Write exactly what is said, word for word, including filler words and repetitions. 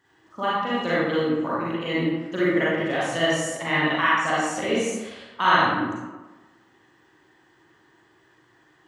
Collectives are really important in the reproductive justice and access space. Um,